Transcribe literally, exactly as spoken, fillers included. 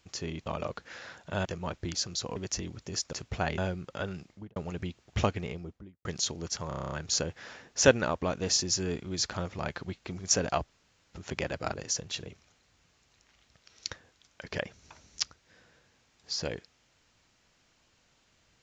to dialogue. Uh, there might be some sort of activity with this to play, um, and we don't want to be plugging it in with blueprints all the time. So setting it up like this is a, it was kind of like we can, we can set it up and forget about it essentially. Okay, so